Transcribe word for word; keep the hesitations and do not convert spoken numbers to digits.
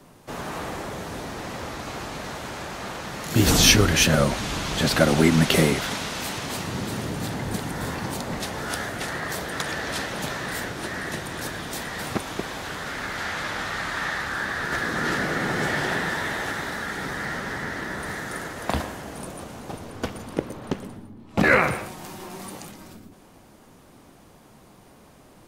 Beast is sure to show. Just gotta wait in the cave.